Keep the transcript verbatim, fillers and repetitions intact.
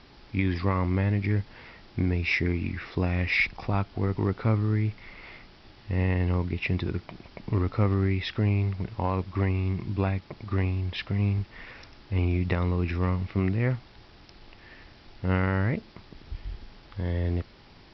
use ROM Manager. Make sure you flash Clockwork Recovery, and it'll get you into the recovery screen with all green, black, green screen, and you download your ROM from there. Alright, and